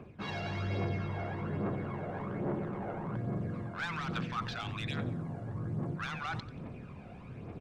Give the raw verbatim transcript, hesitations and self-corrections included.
Ramrod to Fox out, leader. Ramrod.